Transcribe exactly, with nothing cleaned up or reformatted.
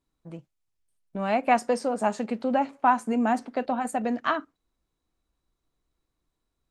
Não é? Que as pessoas acham que tudo é fácil demais porque estou recebendo. Ah,